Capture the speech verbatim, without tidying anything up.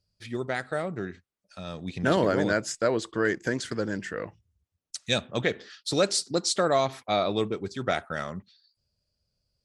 your background, or uh, we can? No, I mean, that's, that was great. Thanks for that intro. Yeah. Okay. So let's, let's start off uh, a little bit with your background.